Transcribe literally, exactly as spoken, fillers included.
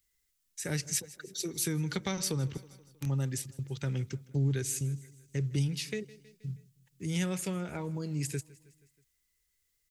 Você acha que você, você nunca passou, né, por uma analista de comportamento pura, assim? É bem diferente. Em relação a humanistas,